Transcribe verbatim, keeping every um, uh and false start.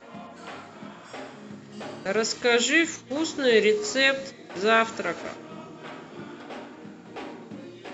Расскажи вкусный рецепт завтрака.